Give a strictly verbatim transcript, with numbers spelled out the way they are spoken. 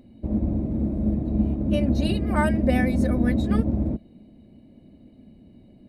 In Gene Roddenberry's original